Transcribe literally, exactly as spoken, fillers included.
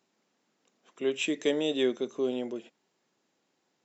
включи комедию какую нибудь